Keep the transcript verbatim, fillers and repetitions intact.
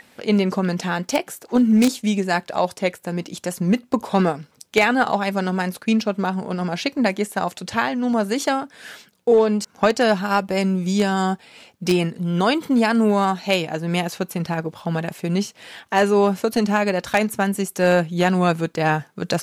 in den Kommentaren Text und mich, wie gesagt, auch Text, damit ich das mitbekomme. Gerne auch einfach nochmal einen Screenshot machen und nochmal schicken. Da gehst du auf total Nummer sicher. Und heute haben wir den neunten Januar. Hey, also mehr als vierzehn Tage brauchen wir dafür nicht. Also vierzehn Tage, der dreiundzwanzigsten Januar wird der wird das